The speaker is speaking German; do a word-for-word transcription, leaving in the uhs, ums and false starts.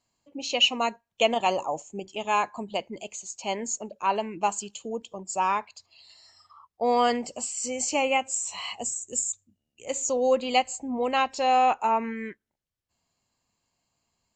Mich ja schon mal generell auf mit ihrer kompletten Existenz und allem, was sie tut und sagt. Und es ist ja jetzt, es ist, ist so, die letzten Monate ähm,